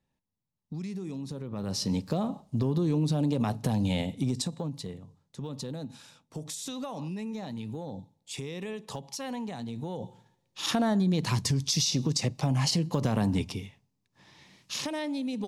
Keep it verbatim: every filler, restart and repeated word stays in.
우리도 용서를 받았으니까 너도 용서하는 게 마땅해. 이게 첫 번째예요. 두 번째는 복수가 없는 게 아니고 죄를 덮자는 게 아니고 하나님이 다 들추시고 재판하실 거다라는 얘기예요. 하나님이